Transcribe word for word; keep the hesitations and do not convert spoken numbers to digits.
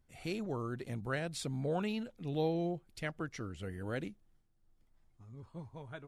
Hayward and Brad, some morning low temperatures. Are you ready? Oh, I don't